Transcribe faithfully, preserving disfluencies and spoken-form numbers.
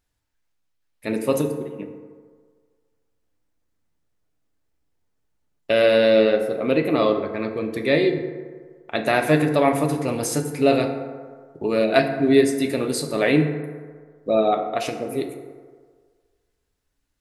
كانت فترة كورونا. آه في الامريكان اقول لك انا كنت جايب. انت فاكر طبعا فتره لما السات اتلغى واكت وي اس تي كانوا لسه طالعين. فعشان كان في